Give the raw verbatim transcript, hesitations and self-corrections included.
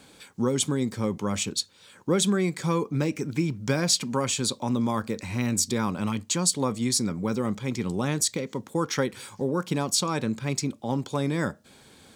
Rosemary and Co. brushes. Rosemary and Co. make the best brushes on the market, hands down, and I just love using them, whether I'm painting a landscape, a portrait, or working outside and painting on plein air.